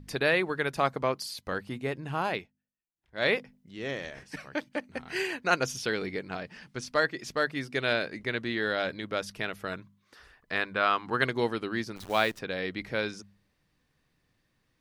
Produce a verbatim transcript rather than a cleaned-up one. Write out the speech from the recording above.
Today, we're going to talk about Sparky getting high, right? Yeah, Sparky getting high. Not necessarily getting high, but Sparky Sparky's going to gonna be your uh, new best Canna friend. And um, we're going to go over the reasons why today, because